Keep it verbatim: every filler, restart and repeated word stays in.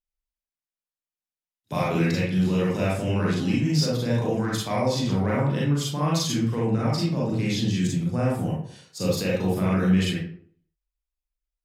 Popular Tech Newsletter platformer is leaving Substack over its policies around and response to pro-Nazi publications using the platform. Substack co-founder Amish